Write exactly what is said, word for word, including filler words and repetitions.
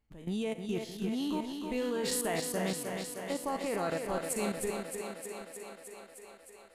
Companhia e aqui pelas sextas, a qualquer hora pode sempre.